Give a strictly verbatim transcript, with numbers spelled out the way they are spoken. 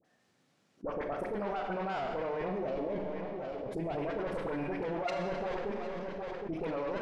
Lo que pasa es que no, no nada, pero bueno, jugador bueno, bueno, jugador. Imagínate lo sorprendente que es jugar un deporte y que no lo